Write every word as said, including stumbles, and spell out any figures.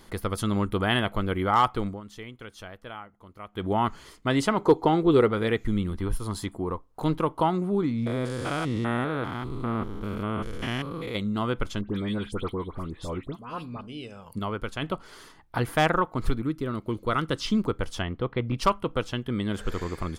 che sta facendo molto bene da quando è arrivato, è un buon centro eccetera, il contratto è buono, ma diciamo che Okongwu dovrebbe avere più minuti, questo sono sicuro. Contro Okongwu è il nove per cento in meno rispetto a quello che fanno di solito. Mamma mia, nove per cento. Al ferro contro di lui tirano col quarantacinque per cento, che è diciotto per cento in meno rispetto a quello che fanno di